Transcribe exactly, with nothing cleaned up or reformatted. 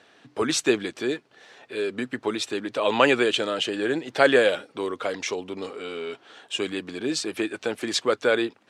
Polis devleti, büyük bir polis devleti, Almanya'da yaşanan şeylerin İtalya'ya doğru kaymış olduğunu söyleyebiliriz. Zaten Feliz Guattari